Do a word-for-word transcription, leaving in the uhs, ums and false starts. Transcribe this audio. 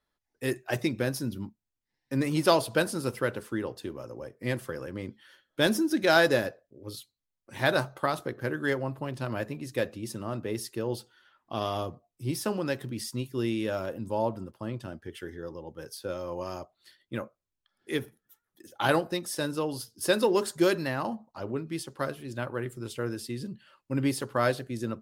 it, I think Benson's, and then he's also, Benson's a threat to Friedel too, by the way, and Fraley. I mean, Benson's a guy that was, had a prospect pedigree at one point in time. I think he's got decent on-base skills. Uh, he's someone that could be sneakily uh, involved in the playing time picture here a little bit. So, uh, you know, if I don't think Senzel's Senzel looks good now, I wouldn't be surprised if he's not ready for the start of the season. Wouldn't be surprised if he's in a